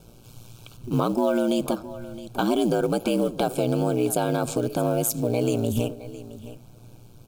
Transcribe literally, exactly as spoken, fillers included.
މަގުއޮޅުނީތަ؟ އަހަރެން ދޮރުބަތީ ހުއްޓާ ފެނުމުން ރިޒާނާ ފުރަތަމަވެސް ބުނެލީ މިހެއް